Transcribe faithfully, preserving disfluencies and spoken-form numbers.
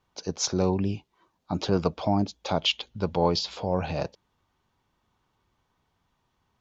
it slowly until the point touched the boy's forehead.